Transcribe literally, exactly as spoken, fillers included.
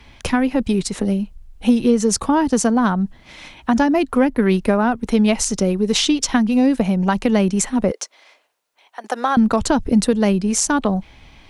Carry her beautifully. He is as quiet as a lamb, and I made Gregory go out with him yesterday with a sheet hanging over him like a lady's habit, and the man got up into a lady's saddle.